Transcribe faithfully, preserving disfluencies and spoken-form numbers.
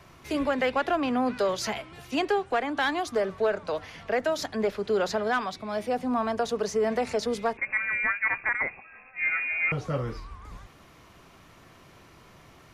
cincuenta y cuatro minutos, ciento cuarenta años del puerto, retos de futuro. Saludamos, como decía hace un momento, a su presidente Jesús Vázquez. Buenas tardes.